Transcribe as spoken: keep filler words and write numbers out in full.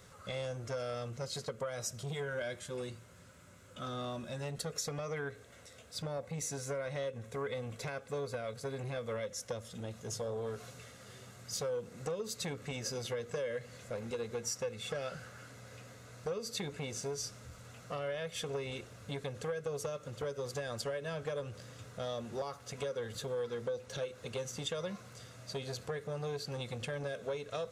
and um, that's just a brass gear actually. Um, and then took some other small pieces that I had and, th and tapped those out because I didn't have the right stuff to make this all work. So those two pieces right there, if I can get a good steady shot, those two pieces are actually, you can thread those up and thread those down. So right now I've got them um, locked together to where they're both tight against each other. So you just break one loose and then you can turn that weight up